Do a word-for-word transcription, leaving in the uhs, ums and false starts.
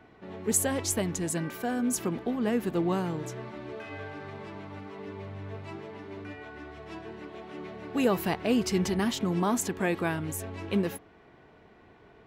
research centres and firms from all over the world. We offer eight international master programmes in the